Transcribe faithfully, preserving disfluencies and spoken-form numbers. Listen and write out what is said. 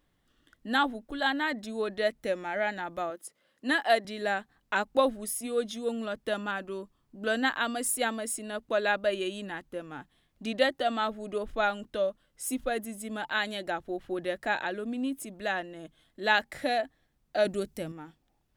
Na ʋukula naɖi wò ɖe tema runabout. Ne èɖi la, àkpɔ ʋu siwo dzi woŋlɔ tema ɖo. Gblɔ na ame sia ame si nèkpɔ la be yeyina tema. Ɖi ɖe temaʋuɖoƒea ŋutɔ si ƒe didime anye gaƒoƒo ɖeka alo miniti blaene la ke eɖo tema.